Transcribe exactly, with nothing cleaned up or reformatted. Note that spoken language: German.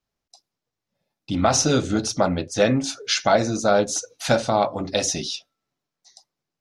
Die Masse würzt man mit Senf, Speisesalz, Pfeffer und Essig.